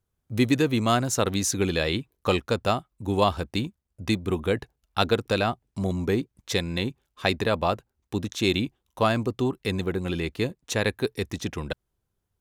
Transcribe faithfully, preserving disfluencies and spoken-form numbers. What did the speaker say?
വിവിധ വിമാന സർവീസുകളിലായി കൊൽക്കത്ത, ഗുവാഹത്തി, ദിബ്രുഗഡ്, അഗർത്തല, മുംബൈ, ചെന്നൈ, ഹൈദരാബാദ്, പുതുച്ചേരി, കോയമ്പത്തൂർ എന്നിവിടങ്ങളിലേക്ക് ചരക്ക് എത്തിച്ചിട്ടുണ്ട്.